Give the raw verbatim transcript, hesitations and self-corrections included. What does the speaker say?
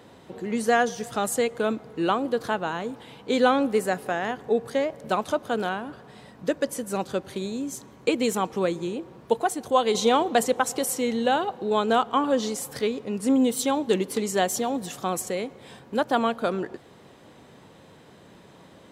L'usage du français comme langue de travail et langue des affaires auprès d'entrepreneurs, de petites entreprises et des employés. Pourquoi ces trois régions? Bien, c'est parce que c'est là où on a enregistré une diminution de l'utilisation du français, notamment comme